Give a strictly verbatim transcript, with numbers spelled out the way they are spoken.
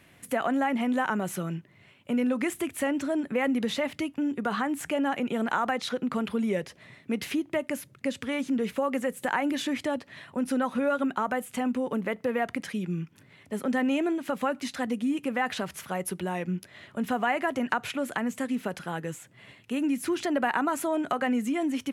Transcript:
Der Online-Händler Amazon. In den Logistikzentren werden die Beschäftigten über Handscanner in ihren Arbeitsschritten kontrolliert, mit Feedbackgesprächen durch Vorgesetzte eingeschüchtert und zu noch höherem Arbeitstempo und Wettbewerb getrieben. Das Unternehmen verfolgt die Strategie, gewerkschaftsfrei zu bleiben und verweigert den Abschluss eines Tarifvertrages. Gegen die Zustände bei Amazon organisieren sich die